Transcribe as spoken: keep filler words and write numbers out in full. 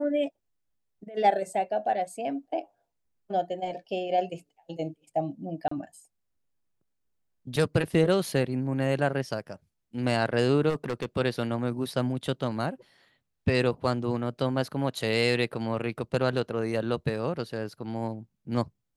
de, de la resaca para siempre, no tener que ir al, al dentista nunca más. Yo prefiero ser inmune de la resaca. Me da re duro, creo que por eso no me gusta mucho tomar, pero cuando uno toma es como chévere, como rico, pero al otro día es lo peor, o sea, es como, no,